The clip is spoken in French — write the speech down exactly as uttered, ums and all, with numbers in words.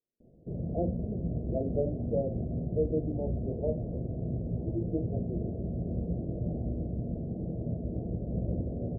Ainsi, l'album sonne résolument sur rock sur les deux composés.